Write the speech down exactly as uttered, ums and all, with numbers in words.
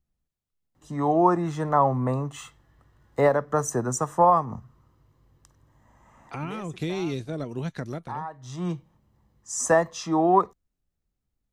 que originalmente era para ser dessa forma. Ah, ok, esa es la Bruja Escarlata, ¿no? A D sete oito